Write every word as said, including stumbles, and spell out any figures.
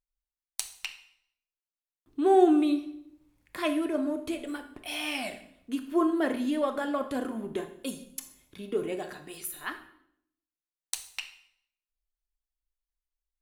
Mumi, kayudo moted maber gi kuon mariewa galota ruda. Ei, ridorega kabisa.